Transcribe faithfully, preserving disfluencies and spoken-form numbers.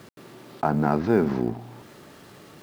en avez-vous?